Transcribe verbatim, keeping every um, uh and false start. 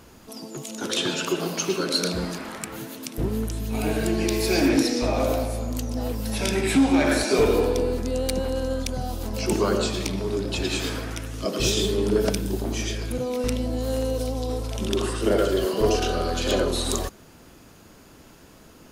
Tak ciężko wam czuwać ze mną. Ale nie chcemy spać. Chcemy czuwać z tobą. Czuwajcie i módlcie się, abyście nie ulegli pokusie. Duch wprawdzie oczy, ale ciało słabe.